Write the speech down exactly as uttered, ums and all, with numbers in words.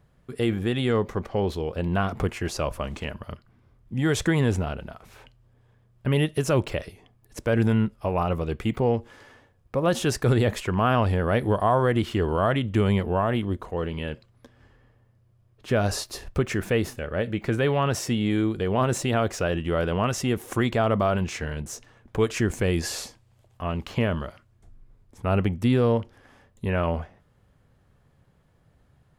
a video proposal and not put yourself on camera. Your screen is not enough. I mean, it, it's okay. It's better than a lot of other people, but let's just go the extra mile here, right? We're already here. We're already doing it. We're already recording it. Just put your face there, right? Because they want to see you. They want to see how excited you are. They want to see you freak out about insurance. Put your face on camera. It's not a big deal. You know,